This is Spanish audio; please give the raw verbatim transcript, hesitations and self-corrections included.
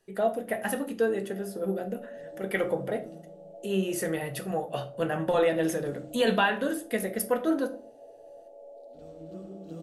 complicado porque hace poquito, de hecho, lo estuve jugando porque lo compré y se me ha hecho como oh, una embolia en el cerebro. Y el Baldur's, que sé que es por turnos.